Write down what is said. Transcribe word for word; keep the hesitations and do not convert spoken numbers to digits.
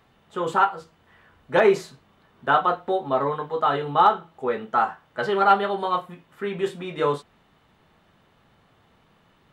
So, sa, guys, dapat po marunong po tayong magkwenta. Kasi marami akong mga previous videos